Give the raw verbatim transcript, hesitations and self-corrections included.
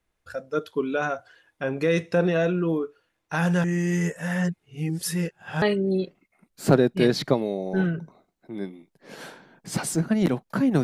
المخدات كلها. قام جاي التاني قال له انا بأن يمسكها. 前に、されて、ね、しかうも、ん。ねさすがにろっかいの